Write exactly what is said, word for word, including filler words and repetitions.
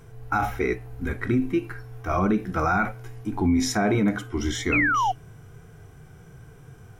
Ha fet de crític, teòric de l'art i comissari en exposicions.